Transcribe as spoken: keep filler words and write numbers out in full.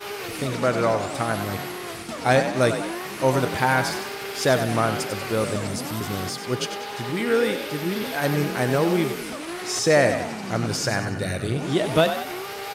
I think about it all the time. Like, I like over the past seven months of building this business, which did we really, did we, I mean, I know we've said I'm the salmon daddy. Yeah, but